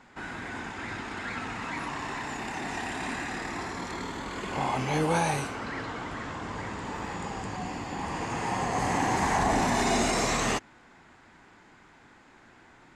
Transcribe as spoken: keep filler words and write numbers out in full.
Oh, no way.